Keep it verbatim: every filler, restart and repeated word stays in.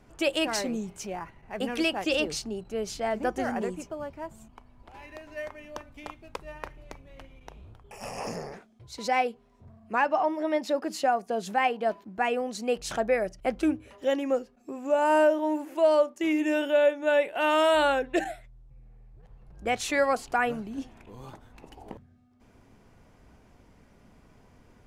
De X niet. Yeah, ik klik de X niet, dus uh, dat is het niet. Like us? Ze zei, maar hebben andere mensen ook hetzelfde als wij, dat bij ons niks gebeurt? En toen ren iemand, waarom valt iedereen mij aan? That sure was timely.